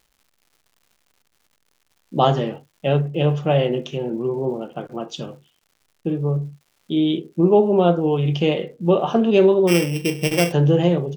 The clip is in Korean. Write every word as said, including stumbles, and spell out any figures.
맞아요. 에어, 에어프라이어에 넣기에는 물고구마가 딱 맞죠. 그리고 이 물고구마도 이렇게 뭐 한두 개 먹으면 이렇게 배가 든든해요. 그죠?